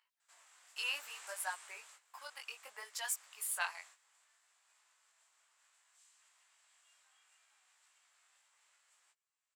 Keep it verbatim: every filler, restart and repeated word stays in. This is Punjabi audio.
ਇਹ ਵੀ ਬਜ਼ਾਤੇ ਖੁਦ ਇੱਕ ਦਿਲਚਸਪ ਕਿੱਸਾ ਹੈ।